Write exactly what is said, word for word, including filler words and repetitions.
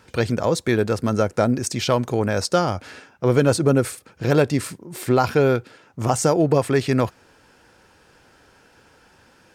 entsprechend ausbildet, dass man sagt, dann ist die Schaumkrone erst da. Aber wenn das über eine f- relativ flache Wasseroberfläche noch